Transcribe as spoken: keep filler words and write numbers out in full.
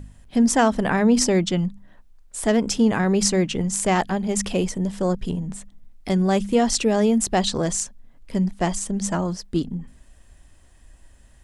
Himself an army surgeon, seventeen army surgeons sat on his case in the Philippines, and like the Australian specialists, confessed themselves beaten.